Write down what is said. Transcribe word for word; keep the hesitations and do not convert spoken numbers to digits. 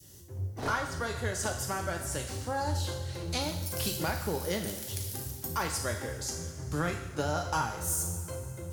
Icebreakers helps my breath stay fresh and keep my cool image. Icebreakers, break the ice.